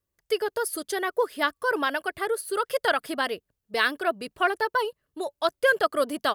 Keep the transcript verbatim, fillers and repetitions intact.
ବ୍ୟକ୍ତିଗତ ସୂଚନାକୁ ହ୍ୟାକର୍‌ମାନଙ୍କ ଠାରୁ ସୁରକ୍ଷିତ ରଖିବାରେ ବ୍ୟାଙ୍କର ବିଫଳତା ପାଇଁ ମୁଁ ଅତ୍ୟନ୍ତ କ୍ରୋଧିତ।